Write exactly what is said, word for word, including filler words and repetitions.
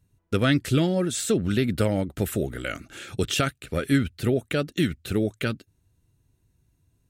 Det var en klar, solig dag på Fågelön och Chuck var uttråkad, uttråkad,